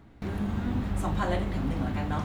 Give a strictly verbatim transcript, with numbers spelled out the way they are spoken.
สองพันแล้วหนึ่งแถมหนึ่งแล้วกันเนาะ